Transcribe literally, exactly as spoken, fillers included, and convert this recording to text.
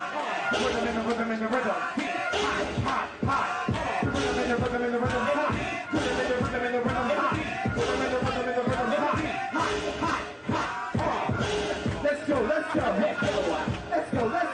Put them in the rhythm, in the rhythm. Hot, hot, hot. Put them in the rhythm, in the rhythm. Hot. Put them in the rhythm, in the rhythm. Hot. Put them in the rhythm, in the rhythm. Hot, hot, hot, hot. Let's go, let's go. Let's go, let's go.